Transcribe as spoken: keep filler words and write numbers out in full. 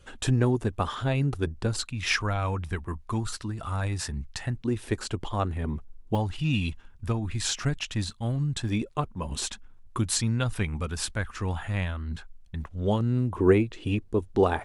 to know that behind the dusky shroud there were ghostly eyes intently fixed upon him, while he, though he stretched his own to the utmost, could see nothing but a spectral hand, and one great heap of black